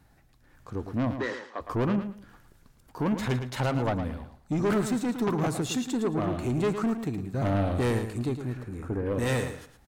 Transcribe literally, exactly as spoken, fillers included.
그렇군요. 네. 아, 그거는, 그건 잘, 잘한 것 같네요. 이거를 실질적으로 봐서 실제적으로 아. 굉장히 큰 혜택입니다. 아. 네, 굉장히 큰 혜택이에요. 그래요? 네.